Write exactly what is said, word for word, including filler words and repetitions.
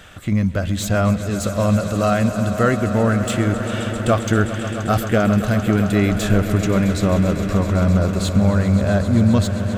King in Bettystown is on the line, and a very good morning to you, Doctor Afghan, and thank you indeed uh, for joining us on uh, the programme uh, this morning. Uh, you must